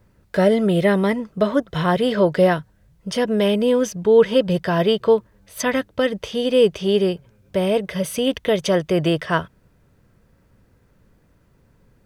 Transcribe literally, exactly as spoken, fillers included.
कल मेरा मन बहुत भारी हो गया जब मैंने उस बूढ़े भिखारी को सड़क पर धीरे धीरे पैर घसीट कर चलते देखा।